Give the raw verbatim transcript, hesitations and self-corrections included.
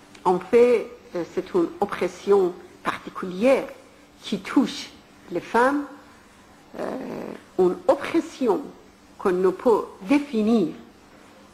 En fait, c'est une oppression particulière qui touche les femmes, euh, une oppression qu'on ne peut définir